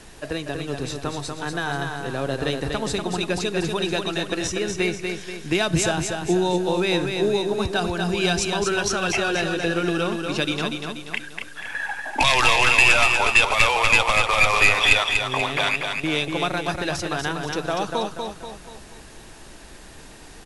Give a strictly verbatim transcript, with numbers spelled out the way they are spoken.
treinta minutos, estamos a nada de la hora treinta. Estamos en comunicación telefónica con el presidente de APSA, Hugo Obed. Hugo, ¿cómo estás? Buenos días. Mauro Larzábal te habla desde Pedroluro, Villarino. Mauro, buen día. Buen día para vos, buen día para toda la audiencia. ¿Cómo están? Bien, ¿cómo arrancaste la semana? ¿Mucho trabajo?